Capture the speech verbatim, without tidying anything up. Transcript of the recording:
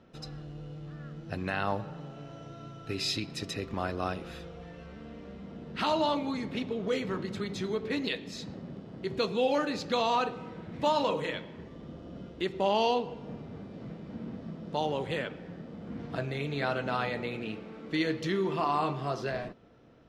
And now, they seek to take my life. How long will you people waver between two opinions? If the Lord is God, follow him. If Baal, follow him. Aneni Adonai Aneni, v'yadu ha'am hazeh.